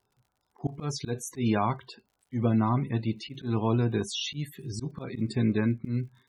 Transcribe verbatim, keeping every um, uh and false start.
Coopers letzte Jagd übernahm er die Titelrolle des Chief Superintendenten